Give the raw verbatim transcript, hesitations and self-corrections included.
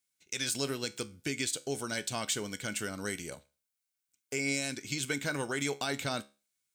It is literally like the biggest overnight talk show in the country on radio. And he's been kind of a radio icon